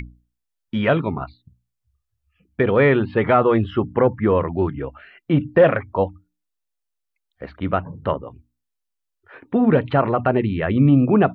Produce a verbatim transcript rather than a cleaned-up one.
y algo más. Pero él, cegado en su propio orgullo y terco, esquiva todo. Pura charlatanería y ninguna